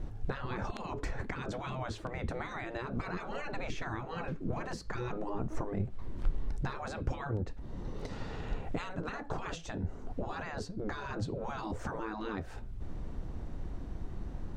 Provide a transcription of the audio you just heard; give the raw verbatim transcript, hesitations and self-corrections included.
Now, I hoped God's will was for me to marry Annette, but I wanted to be sure. I wanted, what does God want for me? That was important. And that question, what is God's will for my life?